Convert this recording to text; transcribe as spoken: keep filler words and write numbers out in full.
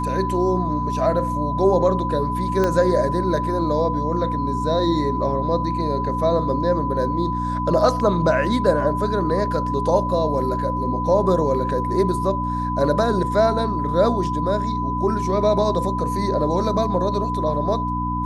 بتاعتهم ومش عارف. وجوه برضو كان في كده زي ادله كده اللي هو بيقول لك ان ازاي الاهرامات دي كانت فعلا مبنيه من بني ادمين. انا اصلا بعيدا عن فكره ان هي كانت لطاقه ولا كانت لمقابر ولا كانت لايه بالظبط. انا بقى اللي فعلا راوش دماغي وكل شويه بقى بقعد افكر فيه. انا بقول لك بقى المره دي رحت الاهرامات